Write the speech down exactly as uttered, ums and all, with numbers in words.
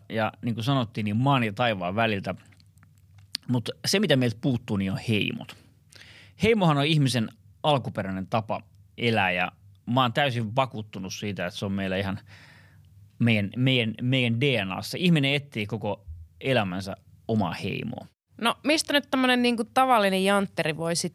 ja niin kuin sanottiin, niin maan ja taivaan väliltä. Mutta se, mitä meiltä puuttuu, niin on heimot. Heimohan on ihmisen alkuperäinen tapa elää ja mä oon täysin vakuuttunut siitä, että se on meillä ihan meidän, meidän, meidän D N A:ssa. Ihminen etsii koko elämänsä omaa heimoa. No mistä nyt tämmöinen niinku tavallinen jantteri voi sit